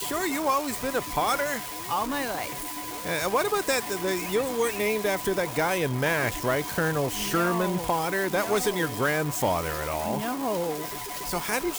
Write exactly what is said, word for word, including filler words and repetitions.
Sure you always been a Potter? All my life. Uh, what about that, the, the, you weren't named after that guy in MASH, right? Colonel Sherman no, Potter? That no. wasn't your grandfather at all. No. So how did